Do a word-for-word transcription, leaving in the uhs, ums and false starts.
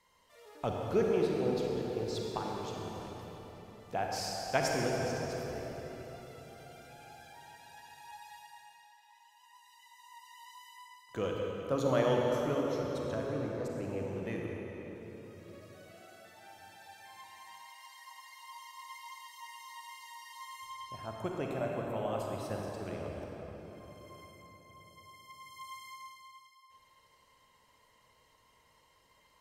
A good musical instrument inspires your mind. That's, that's the litmus test. Good. Those are my old trill tricks, which I really missed being able to do. Now, how quickly can I put velocity sensitivity on that?